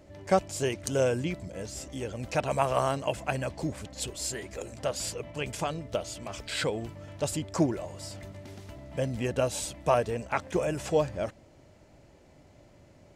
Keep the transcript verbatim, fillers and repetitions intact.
Kattsegler lieben es, ihren Katamaran auf einer Kufe zu segeln. Das bringt Fun, das macht Show, das sieht cool aus. Wenn wir das bei den aktuell vorherrschenden